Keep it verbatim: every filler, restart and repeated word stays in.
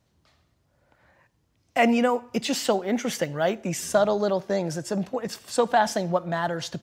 And you know, it's just so interesting, right? These subtle little things. It's important. It's so fascinating what matters to